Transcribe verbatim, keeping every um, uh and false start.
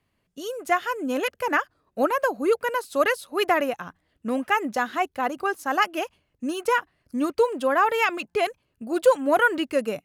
ᱤᱧ ᱡᱟᱦᱟᱸᱧ ᱧᱮᱞᱮᱫ ᱠᱟᱱᱟ ᱚᱱᱟ ᱫᱚ ᱦᱩᱭᱩᱜ ᱠᱟᱱᱟ ᱥᱚᱨᱮᱥ ᱦᱩᱭ ᱫᱟᱲᱮᱭᱟᱜᱼᱟ ᱱᱚᱝᱠᱟᱱ ᱡᱟᱦᱟᱭ ᱠᱟᱹᱨᱤᱜᱚᱞ ᱥᱟᱞᱟᱜ ᱜᱮ ᱱᱤᱡᱟᱜ ᱧᱩᱛᱩᱢ ᱡᱚᱲᱟᱣ ᱨᱮᱭᱟᱜ ᱢᱤᱫᱴᱟᱝ ᱜᱩᱡᱩᱜ ᱢᱚᱨᱚᱱ ᱨᱤᱠᱟᱹ ᱜᱮ ᱾